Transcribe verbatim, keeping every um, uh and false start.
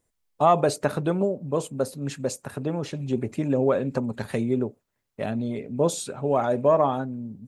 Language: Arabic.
اه بستخدمه، بص بس مش بستخدمه شات جي بي تي اللي هو انت متخيله. يعني بص، هو عبارة عن